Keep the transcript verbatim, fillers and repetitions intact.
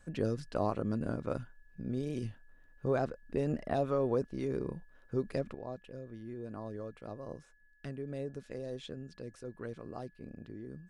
Jove's daughter Minerva, me, who have been ever with you, who kept watch over you in all your troubles, and who made the Phaeacians take so great a liking to you.